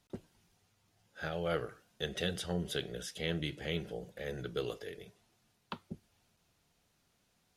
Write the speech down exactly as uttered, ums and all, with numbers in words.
However, intense homesickness can be painful and debilitating.